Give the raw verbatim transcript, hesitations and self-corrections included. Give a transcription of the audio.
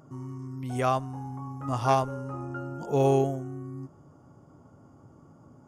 Yam Ham Om